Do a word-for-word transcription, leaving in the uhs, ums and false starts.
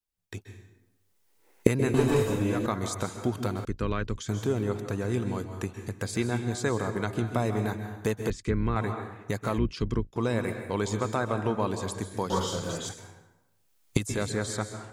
Ennen tehtävien jakamista puhtaanapitolaitoksen työnjohtaja ilmoitti, että sinä ja seuraavinakin päivinä Peppe Skemmari ja Caluccio Brucculeri olisivat aivan luvallisesti poissa töistä. Itse asiassa